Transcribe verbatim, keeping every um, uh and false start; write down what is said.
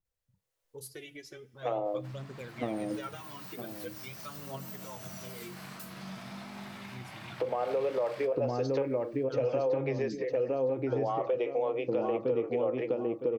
उस तरीके से हाँ लगभग बंद कर दिया कि हाँ ज्यादा अमाउंट की बंद कर हाँ। दी, कम अमाउंट की तो ऑब्वियसली है ही नहीं। तो मान लो अगर लॉटरी तो वाला मान लो अगर सिस्टम लॉटरी वाला चल रहा होगा सिस्टम किसी स्टेट चल में, रहा होगा तो किसी वहां पे स्टेट में, देखूंगा कि तो कल वहां एक पे करोड़ की देखूंगा कि लॉटरी कल कहाँ एक पे करोड़